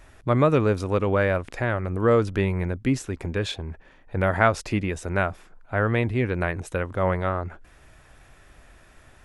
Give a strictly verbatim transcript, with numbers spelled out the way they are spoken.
My mother lives a little way out of town, and the roads being in a beastly condition, and our house tedious enough, I remained here tonight instead of going on.